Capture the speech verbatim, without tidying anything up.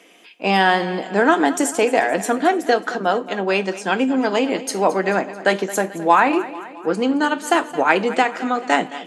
And they're not meant to stay there. And sometimes they'll come out in a way that's not even related to what we're doing. Like, it's like, why? Wasn't even that upset. Why did that come out then?